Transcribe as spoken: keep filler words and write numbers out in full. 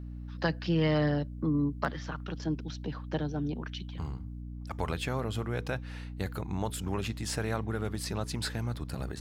tak je padesát procent úspěchu, teda za mě určitě. Hmm. A podle čeho rozhodujete, jak moc důležitý seriál bude ve vysílacím schématu televize?